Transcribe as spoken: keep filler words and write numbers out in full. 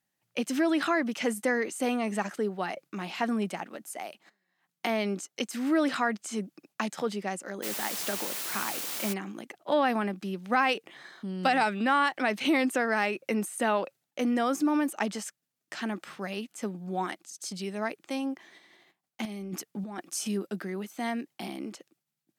it's really hard because they're saying exactly what my Heavenly Dad would say. And it's really hard to, I told you guys earlier that I struggle with pride. And I'm like, oh, I want to be right, mm. but I'm not. My parents are right. And so in those moments, I just kind of pray to want to do the right thing and want to agree with them and